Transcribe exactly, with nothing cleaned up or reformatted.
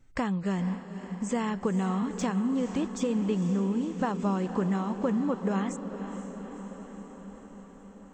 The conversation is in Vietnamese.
Càng gần, da của nó trắng như tuyết trên đỉnh núi và vòi của nó quấn một đóa